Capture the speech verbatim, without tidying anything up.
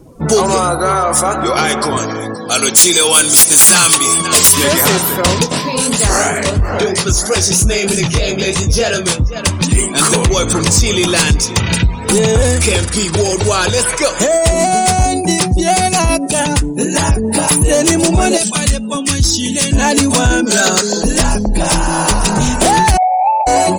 Oh my God, fuck. Yo, Icon. I know Chile one, Mister Zombie. Let's make it happen. Right. Dopeless precious name in the game, ladies and gentlemen. And the boy from Chile land. Yeah. Can't be worldwide. Let's go. Hey, Laka, Laka. Tell him money by the Pomo Chile, Nani Wamla. Laka. Hey,